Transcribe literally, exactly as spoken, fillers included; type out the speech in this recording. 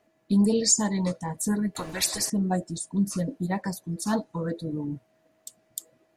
Ingelesaren eta atzerriko beste zenbait hizkuntzen irakaskuntzan hobetu dugu.